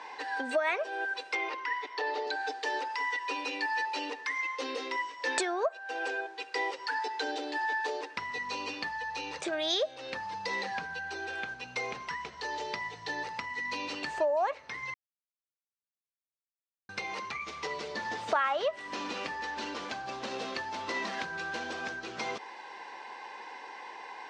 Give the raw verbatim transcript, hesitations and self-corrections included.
One, two, three, four, five,